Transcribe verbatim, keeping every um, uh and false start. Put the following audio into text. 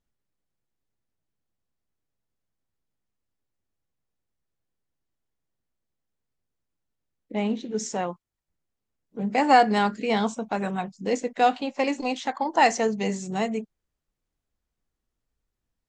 Gente do céu. Bem pesado, né? Uma criança fazendo algo desse. Pior que, infelizmente, acontece às vezes, né? De